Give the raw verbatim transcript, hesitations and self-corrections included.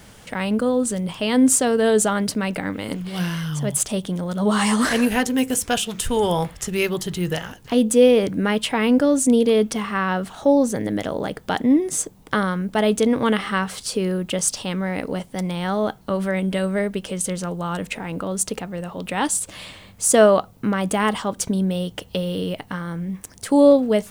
triangles and hand sew those onto my garment. Wow. So it's taking a little while. And you had to make a special tool to be able to do that. I did. My triangles needed to have holes in the middle, like buttons, um, but I didn't want to have to just hammer it with a nail over and over because there's a lot of triangles to cover the whole dress. So my dad helped me make a um, tool with